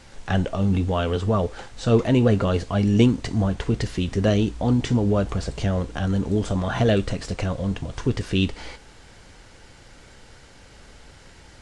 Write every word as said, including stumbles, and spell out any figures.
and only Wire as well. So anyway guys, I linked my Twitter feed today onto my WordPress account, and then also my Hello Text account onto my Twitter feed.